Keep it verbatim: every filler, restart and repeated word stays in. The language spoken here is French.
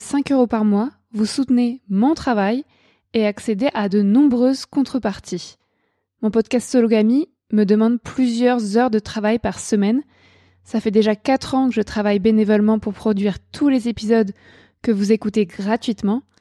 cinq euros par mois, vous soutenez mon travail et accédez à de nombreuses contreparties. Mon podcast Sologamy me demande plusieurs heures de travail par semaine. Ça fait déjà quatre ans que je travaille bénévolement pour produire tous les épisodes que vous écoutez gratuitement